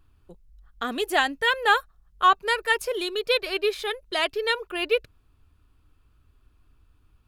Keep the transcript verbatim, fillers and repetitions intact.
আমি জানতাম না আপনার কাছে লিমিটেড এডিশন প্ল্যাটিনাম ক্রেডিট